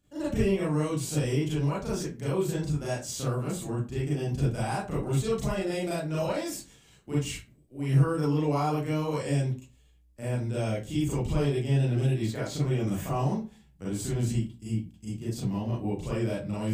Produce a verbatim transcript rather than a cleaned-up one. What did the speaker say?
being a road sage, and what does it goes into that service? We're digging into that, but we're still playing Name That Noise, which we heard a little while ago, and and uh, Keith will play it again in a minute. He's got somebody on the phone, but as soon as he, he, he gets a moment, we'll play that noise.